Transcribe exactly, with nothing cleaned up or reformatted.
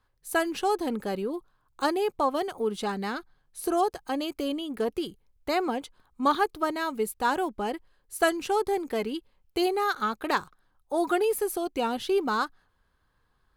સંશોધન કર્યું અને પવનઊર્જાના સ્રોત અને તેની ગતિ તેમજ મહત્ત્વના વિસ્તારો પર સંશોધન કરી તેના આંકડા ઓગણીસસો ત્યાશીમાં